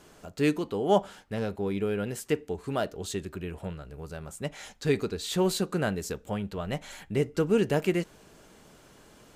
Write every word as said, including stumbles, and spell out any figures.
ということをなんかこういろいろねステップを踏まえて教えてくれる本なんでございますね。ということで小食なんですよ。ポイントはねレッドブルだけで